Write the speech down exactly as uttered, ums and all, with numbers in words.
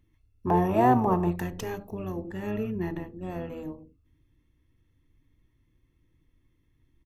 Mariamu amekataa kula ugali na dagaa leo.